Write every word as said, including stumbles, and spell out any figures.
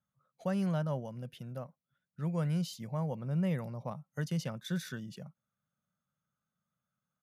欢迎来到我们的频道。如果您喜欢我们的内容的话，而且想支持一下，